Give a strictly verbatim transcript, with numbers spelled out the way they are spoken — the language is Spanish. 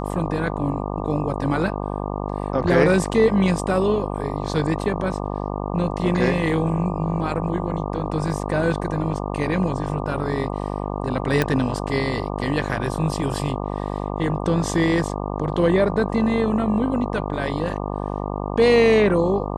frontera con, con Guatemala. Okay. La verdad es que mi estado, eh, yo soy de Chiapas, no tiene okay. un mar muy bonito, entonces cada vez que tenemos queremos disfrutar de, de la playa tenemos que, que viajar, es un sí o sí. Entonces Puerto Vallarta tiene una muy bonita playa, pero